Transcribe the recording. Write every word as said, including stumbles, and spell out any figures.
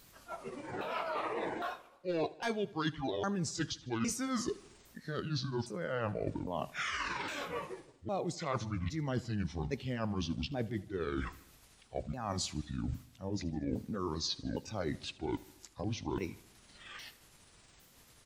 Or I will break your arm in six places. You can't use it as I am all day long. Well, it was time for me to do my thing in front of the cameras. It was my big day. I'll be honest with you. I was a little nervous, a little tight, but I was ready.